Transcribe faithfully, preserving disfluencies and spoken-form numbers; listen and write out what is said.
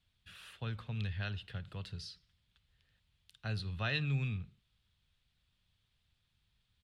vollkommene Herrlichkeit Gottes. Also, weil nun